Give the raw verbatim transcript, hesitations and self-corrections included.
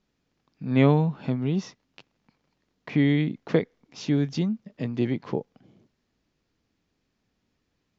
Neil Humphreys Kwek Siew Jin and David Kwo